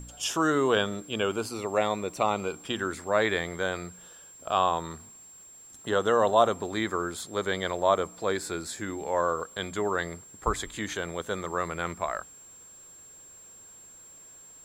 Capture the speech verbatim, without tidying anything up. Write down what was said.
true, and you know this is around the time that Peter's writing, then um, you know there are a lot of believers living in a lot of places who are enduring persecution within the Roman Empire.